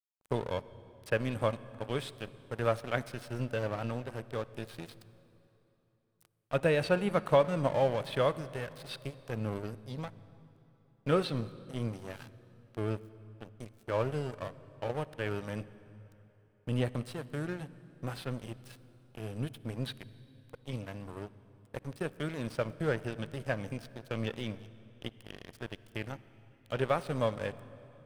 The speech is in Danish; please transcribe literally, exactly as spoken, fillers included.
på at tage min hånd og ryste, for det var så lang tid siden, da der var nogen, der havde gjort det sidst. Og da jeg så lige var kommet mig over chokket der, så skete der noget i mig. Noget, som egentlig er både helt fjollet og overdrevet, men, men jeg kom til at føle mig som et øh, nyt menneske på en eller anden måde. Jeg kom til at føle en samhørighed med det her menneske, som jeg egentlig ikke, øh, slet ikke kender. Og det var som om, at